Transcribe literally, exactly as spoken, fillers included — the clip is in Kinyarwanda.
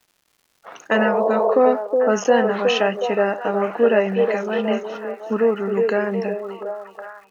anavuga ko bazanabashakira abagura imigabane muri uru ruganda